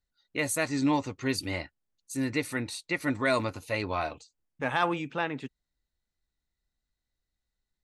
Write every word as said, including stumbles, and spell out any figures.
Yes, that is north of Prismere. It's in a different different realm of the Feywild. Now, how are you planning to